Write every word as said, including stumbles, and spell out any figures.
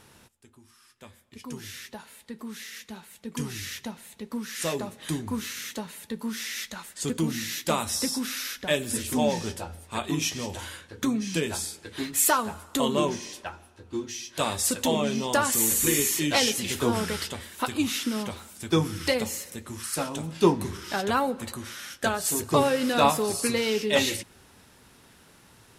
De Gustav, de Gustav, de Gustav, de Gustav, de Gustav, Gustav, de Gustav, så du das, ellers forret har ich noch, des, sau du, das, øjner, så blæt ich, ellers forret har ich noch, des, sau du, erlaubt, das, øjner, så blæt ich.